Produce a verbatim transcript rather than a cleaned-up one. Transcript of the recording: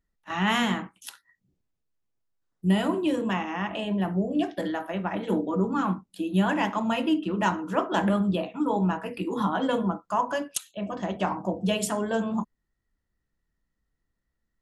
À, nếu như mà em là muốn nhất định là phải vải lụa đúng không? Chị nhớ ra có mấy cái kiểu đầm rất là đơn giản luôn, mà cái kiểu hở lưng mà có cái em có thể chọn cục dây sau lưng hoặc